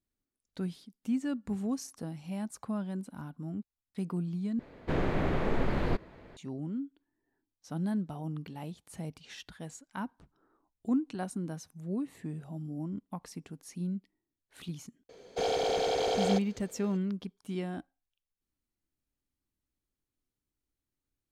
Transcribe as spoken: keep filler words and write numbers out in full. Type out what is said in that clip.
Durch diese bewusste Herzkohärenzatmung regulieren sondern bauen gleichzeitig Stress ab und lassen das Wohlfühlhormon Oxytocin fließen. Diese Meditation gibt dir